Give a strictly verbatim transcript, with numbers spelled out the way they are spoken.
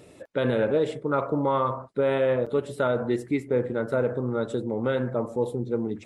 P N R R și până acum pe tot ce s-a deschis pe finanțare până în acest moment am fost între municipi.